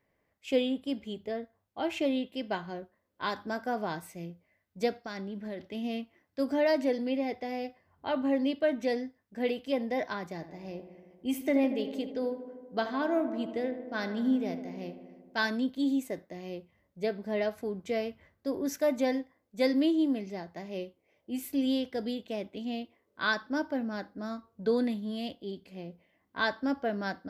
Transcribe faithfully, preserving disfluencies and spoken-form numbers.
शरीर के भीतर और शरीर के बाहर आत्मा का वास है। जब पानी भरते हैं तो घड़ा जल में रहता है और भरने पर जल घड़े के अंदर आ जाता है। इस तरह देखें तो बाहर और भीतर पानी ही रहता है, पानी की ही सत्ता है। जब घड़ा फूट जाए तो उसका जल जल में ही मिल जाता है। इसलिए कबीर कहते हैं, आत्मा परमात्मा दो नहीं है, एक है। आत्मा परमात्मा